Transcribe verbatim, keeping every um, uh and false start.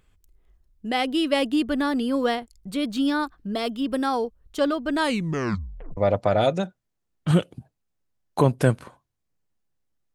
Maggi वैगी बनानी होऐ जे जि'यां मैगी बनाओ चलो बनाई Agora parada. Quanto tempo?